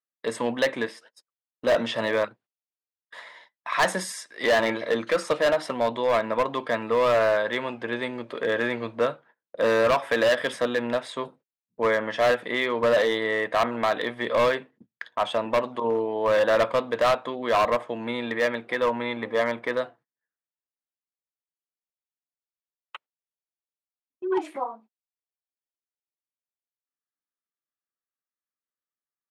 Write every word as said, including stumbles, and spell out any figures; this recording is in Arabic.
اسمه بلاك ليست. لا مش هانيبال. حاسس يعني ال- القصة فيها نفس الموضوع، ان برضو كان اللي هو ريموند ريدنج ريدنجوت ده آه، راح في الاخر سلم نفسه ومش عارف ايه، وبدأ يتعامل مع الاف بي اي عشان برضو العلاقات بتاعته، ويعرفهم مين اللي بيعمل كده ومين اللي بيعمل كده.